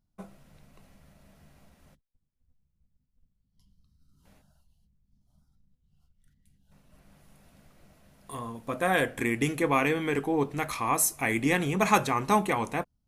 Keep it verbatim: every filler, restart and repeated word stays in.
अ, पता है, ट्रेडिंग के बारे में मेरे को उतना खास आइडिया नहीं है, पर हाँ जानता हूँ क्या होता है।